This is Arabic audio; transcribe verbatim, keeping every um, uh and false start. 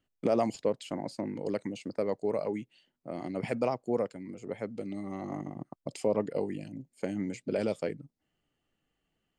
لا لا، ما اخترتش. انا اصلا بقول لك مش متابع كوره قوي. آه، انا بحب العب كوره، كان مش بحب ان انا اتفرج قوي يعني، فاهم؟ مش بالعيله فايده.